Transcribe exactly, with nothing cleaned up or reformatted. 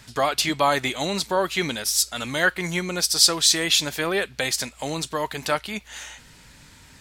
Brought to you by the Owensboro Humanists, an American Humanist Association affiliate based in Owensboro, Kentucky.